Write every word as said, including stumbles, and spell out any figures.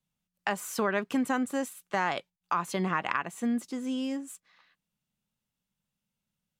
a sort of consensus that Austen had Addison's disease.